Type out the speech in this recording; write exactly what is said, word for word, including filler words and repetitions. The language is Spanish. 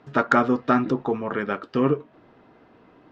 destacado tanto como redactor